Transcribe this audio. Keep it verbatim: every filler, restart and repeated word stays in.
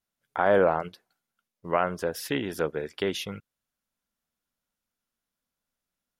Ireland runs a series of education